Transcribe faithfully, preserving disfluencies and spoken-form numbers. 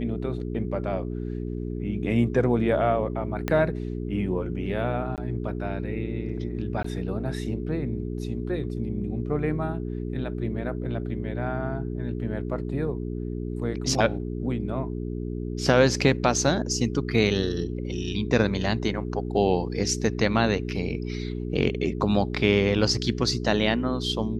minutos empatado. Y e Inter volvía a, a marcar y volvía a empatar eh, el Barcelona siempre, en- siempre sin ningún problema en la primera, en la primera, en el primer partido. Fue Sa- como, uy, no. ¿Sabes qué pasa? Siento que el, el Inter de Milán tiene un poco este tema de que eh, eh, como que los equipos italianos son